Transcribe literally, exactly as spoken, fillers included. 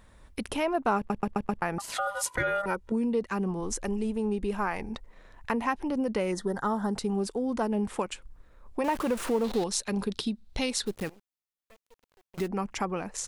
It came about by wounded animals and leaving me behind, and happened in the days when our hunting was all done on foot, when I could afford a horse and could keep pace with him. He did not trouble us.